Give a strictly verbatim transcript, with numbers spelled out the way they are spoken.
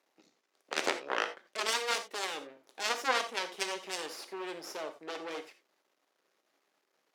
And I liked, um, I also liked how Kenny kind of screwed himself midway through.